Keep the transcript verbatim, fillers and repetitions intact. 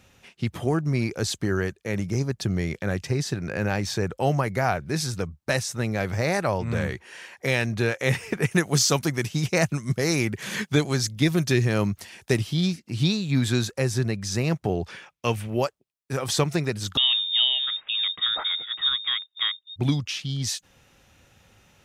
He poured me a spirit and he gave it to me and I tasted it and I said, oh my God, this is the best thing I've had all day. Mm. And, uh, and, and it was something that he hadn't made that was given to him that he, he uses as an example of what, of something that is blue cheese